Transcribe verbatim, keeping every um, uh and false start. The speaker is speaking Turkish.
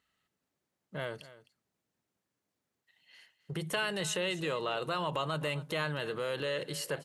Evet. Bir tane şey diyorlardı ama bana denk gelmedi. Böyle işte